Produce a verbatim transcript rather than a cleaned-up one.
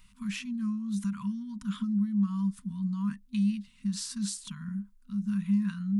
for she knows that old hungry mouth will not eat his sister, the hen.